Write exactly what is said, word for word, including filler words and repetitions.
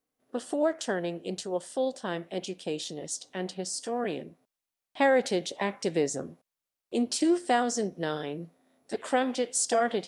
before turning into a full-time educationist and historian. Heritage activism. In two thousand nine, the Kremjit started